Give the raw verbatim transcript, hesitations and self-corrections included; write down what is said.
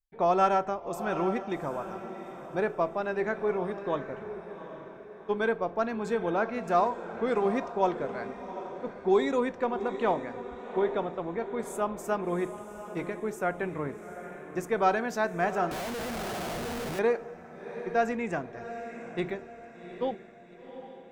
Call आ रहा था, उसमें रोहित लिखा हुआ था। मेरे पापा ने देखा कोई रोहित कॉल कर रहा है, तो मेरे पापा ने मुझे बोला कि जाओ कोई रोहित कॉल कर रहा है। तो कोई रोहित का मतलब क्या हो गया? कोई का मतलब हो गया कोई सम सम रोहित, ठीक है, कोई सर्टेन रोहित, जिसके बारे में शायद मैं जानता हूँ लेकिन मेरे पिताजी नहीं जानते हैं, ठीक है। तो